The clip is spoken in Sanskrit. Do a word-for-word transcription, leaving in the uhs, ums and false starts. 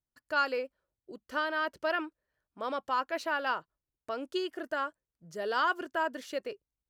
प्रातःकाले उत्थानात् परं मम पाकशाला पङ्कीकृता जलावृता दृश्यते।